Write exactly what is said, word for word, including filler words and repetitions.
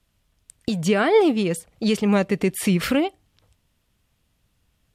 идеальный вес, если мы от этой цифры